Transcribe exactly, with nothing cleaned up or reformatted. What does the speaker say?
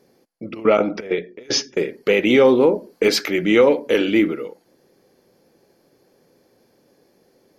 Durante este período escribió el libro